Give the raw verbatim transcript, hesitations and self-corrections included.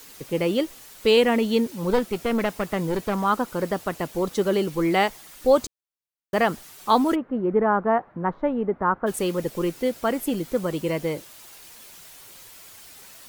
இதற்கிடையில் பேரணியின் முதல் திட்டமிடப்பட்ட நிறுத்தமாக கருதப்பட்ட போர்ச்சுகலில் உள்ள போர்ட் நகரம் அமுரிக்கு எதிராக நஷ்டஈடு தாக்கல் செய்வது குறித்து பரிசீலித்து வருகிறது.